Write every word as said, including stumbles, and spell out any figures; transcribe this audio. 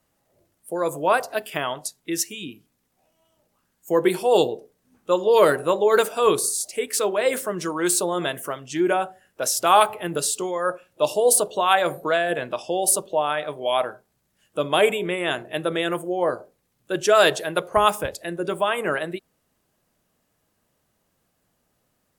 For of what account is he? For behold, the Lord, the Lord of hosts, takes away from Jerusalem and from Judah the stock and the store, the whole supply of bread and the whole supply of water, the mighty man and the man of war, the judge and the prophet and the diviner and the